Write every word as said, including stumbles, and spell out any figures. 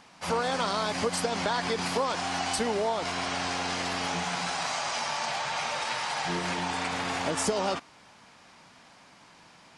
For Anaheim, puts them back in front, two one. And still have